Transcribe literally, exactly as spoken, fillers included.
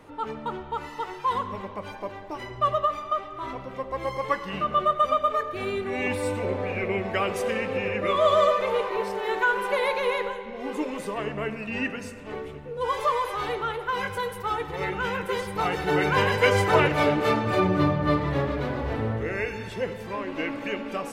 Bist du mir nun ganz gegeben? Nun bin ich dir ganz gegeben. Nun so sei mein liebes Täubchen. Nun so sei mein Herzenstäubchen, mein Herzenstäubchen, mein liebes Täubchen. Welche Freude wird das